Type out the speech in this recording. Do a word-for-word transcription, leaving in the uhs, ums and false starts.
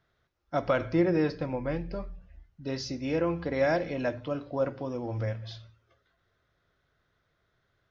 A partir de este momento, decidieron crear el actual Cuerpo de Bomberos.